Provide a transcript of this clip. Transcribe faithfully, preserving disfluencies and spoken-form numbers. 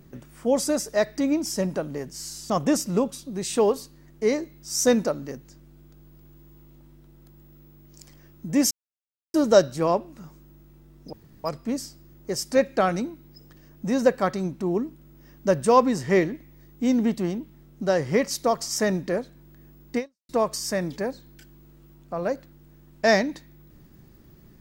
forces acting in center ledge. Now, this looks this shows a center ledge. This is the job workpiece, a straight turning. This is the cutting tool. The job is held in between the headstock center, tailstock center, all right, and